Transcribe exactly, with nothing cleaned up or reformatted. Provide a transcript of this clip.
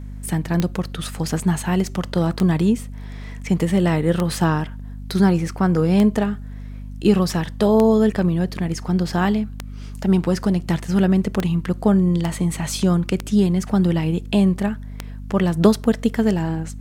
está entrando por tus fosas nasales, por toda tu nariz. Sientes el aire rozar tus narices cuando entra y rozar todo el camino de tu nariz cuando sale. También puedes conectarte solamente, por ejemplo, con la sensación que tienes cuando el aire entra por las dos puerticas de las